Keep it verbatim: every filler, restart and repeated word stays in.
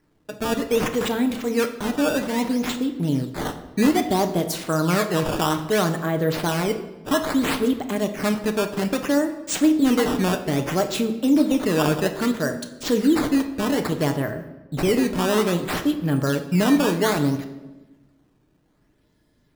The bed is designed for your upper or vaginal sleep needs. Need a bed that's firmer or softer on either side? Helps you sleep at a comfortable temperature? Sleep Number Smart Beds let you individualize your comfort, so you sleep better together. Daily Tolerate Sleep Number number one in